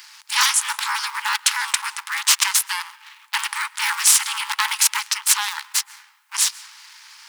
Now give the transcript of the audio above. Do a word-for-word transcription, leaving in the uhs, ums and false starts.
The eyes in the parlor were not turned toward the bridge just then, and the group there was sitting in unexpected silence. Was